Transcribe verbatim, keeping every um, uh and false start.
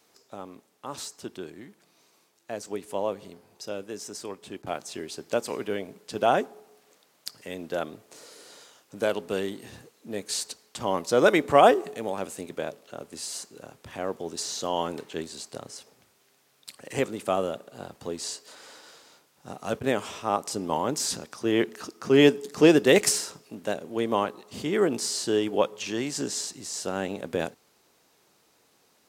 um, us to do as we follow him. So there's the sort of two-part series. So that's what we're doing today, and um, that'll be next time. So let me pray, and we'll have a think about uh, this uh, parable, this sign that Jesus does. Heavenly Father, uh, please uh, open our hearts and minds, uh, clear, clear, clear the decks, that we might hear and see what Jesus is saying about